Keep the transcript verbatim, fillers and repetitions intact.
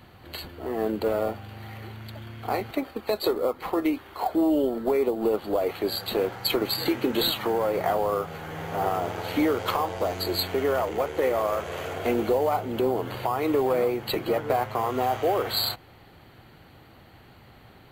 And uh, I think that that's a, a pretty cool way to live life, is to sort of seek and destroy our uh, fear complexes, figure out what they are, and go out and do them. Find a way to get back on that horse.